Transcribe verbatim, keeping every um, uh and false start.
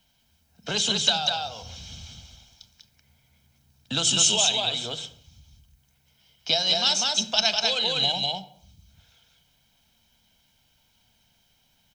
Resultado. Los, Los usuarios, usuarios que además, y además y para, para colmo, colmo